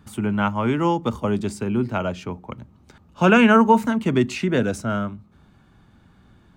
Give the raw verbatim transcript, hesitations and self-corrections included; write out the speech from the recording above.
محصول نهایی رو به خارج سلول ترشح کنه. حالا اینا رو گفتم که به چی برسم؟